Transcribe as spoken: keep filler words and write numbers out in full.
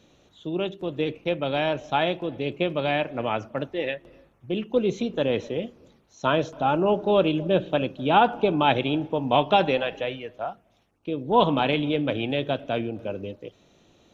सूरज को देखे बगैर, साए को देखे बगैर नमाज पढ़ते हैं। बिल्कुल इसी तरह से साइंसदानों को और इल्म फलकियात के माहिरीन को मौका देना चाहिए था कि वो हमारे लिए महीने का तयन कर देते।